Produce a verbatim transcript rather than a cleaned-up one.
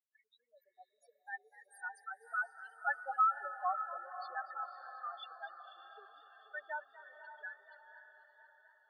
और तमाम record follow किया।